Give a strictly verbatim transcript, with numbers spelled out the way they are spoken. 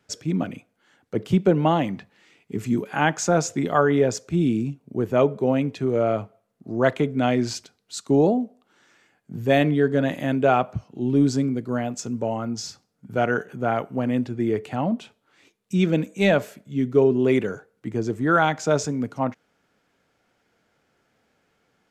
S P money. But keep in mind, if you access the R E S P without going to a recognized school, then you're going to end up losing the grants and bonds that are that went into the account, even if you go later. Because if you're accessing the contract